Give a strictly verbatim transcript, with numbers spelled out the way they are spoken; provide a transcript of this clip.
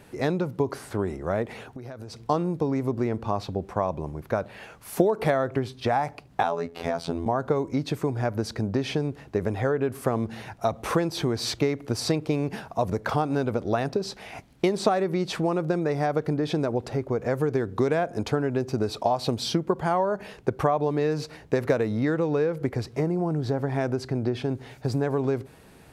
The end of book three, right? We have this unbelievably impossible problem. We've got four characters, Jack, Allie, Cass, and Marco, each of whom have this condition they've inherited from a prince who escaped the sinking of the continent of Atlantis. Inside of each one of them, they have a condition that will take whatever they're good at and turn it into this awesome superpower. The problem is they've got a year to live because anyone who's ever had this condition has never lived